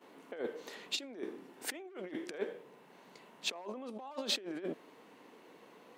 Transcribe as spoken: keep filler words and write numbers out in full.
Evet. Şimdi finger grip'te çaldığımız bazı şeyleri